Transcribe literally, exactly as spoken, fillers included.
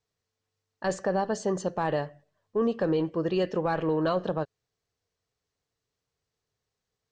Es quedava sense pare, únicament podria trobar-lo una altra vegada.